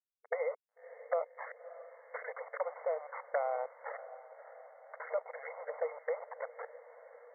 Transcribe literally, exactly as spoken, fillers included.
but I think common sense that somebody reading the same thing